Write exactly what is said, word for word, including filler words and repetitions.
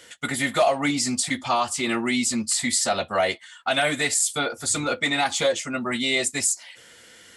because we've got a reason to party and a reason to celebrate. I know this for, for some that have been in our church for a number of years, this